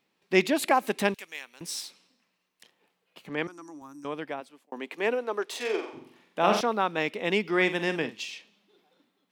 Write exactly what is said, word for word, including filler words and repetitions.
They just got the Ten Commandments. Commandment number one, no other gods before me. Commandment number two, thou shalt not make any graven image.